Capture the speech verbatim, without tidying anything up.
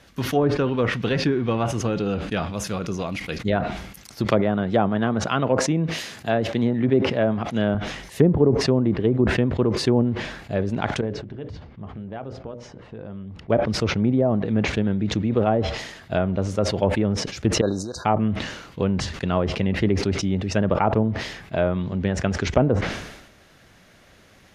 bevor ich darüber spreche, über was es heute, ja, was wir heute so ansprechen. Ja. Super gerne. Ja, mein Name ist Arne Roxin. Ich bin hier in Lübeck, habe eine Filmproduktion, die Drehgut Filmproduktion. Wir sind aktuell zu dritt, machen Werbespots für Web- und Social Media und Imagefilm im B zwei B-Bereich. Das ist das, worauf wir uns spezialisiert haben. Und genau, ich kenne den Felix durch, die, durch seine Beratung und bin jetzt ganz gespannt.